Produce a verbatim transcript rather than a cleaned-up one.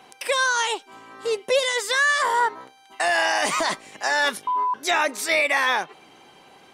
Guy! He beat us up! Uh, uh, John Cena!